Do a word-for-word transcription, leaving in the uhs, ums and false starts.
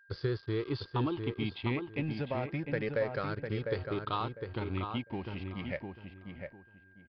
اس عمل کے پیچھے انضباطی طریقہ کار کی تحقیقات کرنے کی کوشش کی ہے